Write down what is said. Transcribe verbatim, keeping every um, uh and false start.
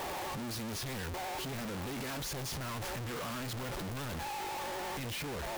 losing his hair. He had a big abscessed mouth and her eyes wept blood. In short,